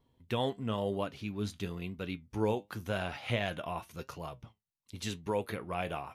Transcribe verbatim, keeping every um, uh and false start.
don't know what he was doing, but he broke the head off the club. He just broke it right off.